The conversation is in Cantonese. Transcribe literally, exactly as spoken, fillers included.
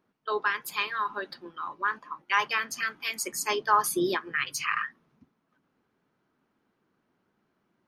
老闆請我去銅鑼灣唐街間餐廳食西多士飲奶茶